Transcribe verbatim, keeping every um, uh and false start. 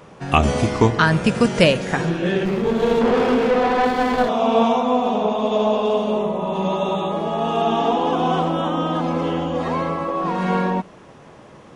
Antico. Anticoteca.